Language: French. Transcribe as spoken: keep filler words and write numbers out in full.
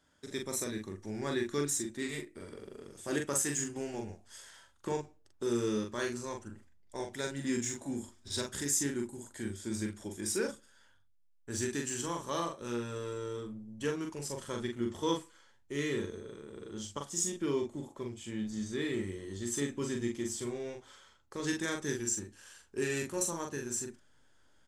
C'était pas ça l'école. Pour moi, l'école, c'était, euh, fallait passer du bon moment. Quand, euh, par exemple, en plein milieu du cours, j'appréciais le cours que faisait le professeur, j'étais du genre à euh, bien me concentrer avec le prof et euh, je participais au cours, comme tu disais, et j'essayais de poser des questions quand j'étais intéressé. Et quand ça m'intéressait